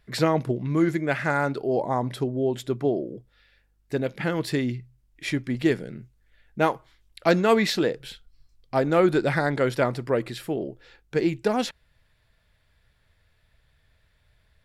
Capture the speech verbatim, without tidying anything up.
example, moving the hand or arm towards the ball, then a penalty should be given. Now, I know he slips. I know that the hand goes down to break his fall, but he does